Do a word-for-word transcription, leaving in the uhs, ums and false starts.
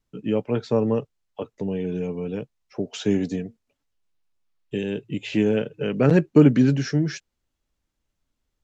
Yaprak sarma aklıma geliyor böyle. Çok sevdiğim. E, ikiye e, ben hep böyle biri düşünmüştüm.